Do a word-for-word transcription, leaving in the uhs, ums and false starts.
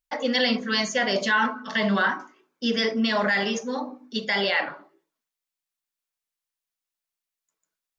tiene la influencia de Jean Renoir y del neorrealismo italiano.